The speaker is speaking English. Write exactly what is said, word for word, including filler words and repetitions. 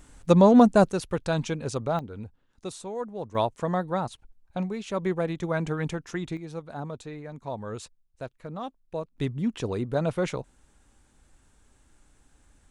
The moment that this pretension is abandoned, the sword will drop from our grasp, and we shall be ready to enter into treaties of amity and commerce that cannot but be mutually beneficial.